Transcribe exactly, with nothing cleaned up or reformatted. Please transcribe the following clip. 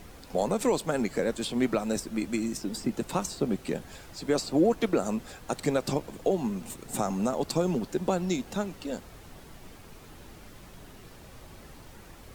utmanande för oss människor eftersom vi ibland är, vi, vi sitter fast så mycket. Så vi har svårt ibland att kunna ta, omfamna och ta emot en, bara en ny tanke.